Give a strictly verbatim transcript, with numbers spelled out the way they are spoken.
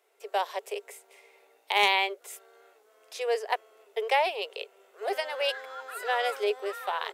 antibiotics, and she was up and going again. Within a week, Simona's leg was fine.